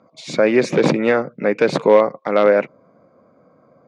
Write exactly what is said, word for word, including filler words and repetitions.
Saihestezina, nahitaezkoa, halabeharrezkoa.